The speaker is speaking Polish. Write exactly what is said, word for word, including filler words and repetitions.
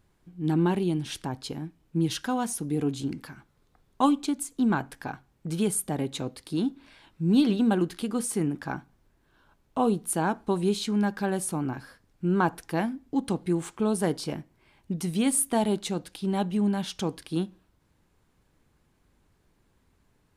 Na Mariensztacie mieszkała sobie rodzinka. Ojciec i matka, dwie stare ciotki, mieli malutkiego synka. Ojca powiesił na kalesonach, matkę utopił w klozecie, dwie stare ciotki nabił na szczotki,